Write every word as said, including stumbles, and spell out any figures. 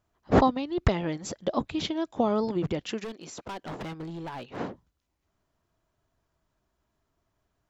For many parents, the occasional quarrel with their children is part of family life.